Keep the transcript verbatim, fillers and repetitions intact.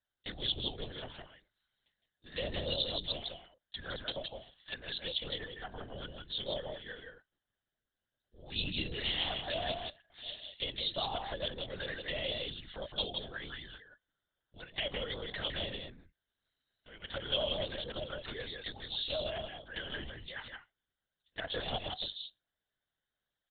It was moving fine. Then the systems turned off, and the speculator number one would start here. We didn't have that in stock for that number of days for over a year. Whenever it would come in, we would know that the number of years it would sell out. Yeah. That's what happens.